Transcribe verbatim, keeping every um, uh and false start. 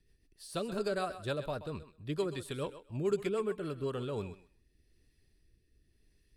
సంఘగరా జలపాతం దిగువ దిశలో మూడు కిలోమీటర్ల దూరంలో ఉంది.